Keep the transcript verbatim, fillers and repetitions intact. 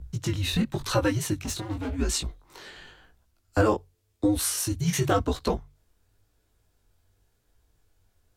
Italie fait pour travailler cette question d'évaluation. Alors, on s'est dit que c'était important